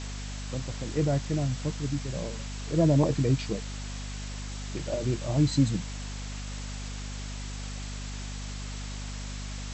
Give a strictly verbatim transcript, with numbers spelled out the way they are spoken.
فانت خل... ابعد كده عن الفتره دي كده، اه ابعد عن وقت العيد شويه، بيبقى بيبقى هاي سيزون.